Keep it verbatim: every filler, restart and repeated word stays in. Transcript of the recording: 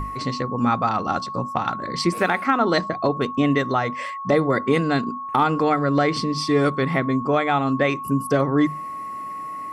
relationship with my biological father. She said I kind of left it open-ended, like they were in an ongoing relationship and had been going out on dates and stuff recently.